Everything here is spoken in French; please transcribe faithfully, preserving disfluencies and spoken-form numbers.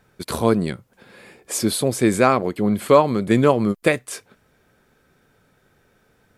trogne. Ce sont ces arbres qui ont une forme d'énormes têtes.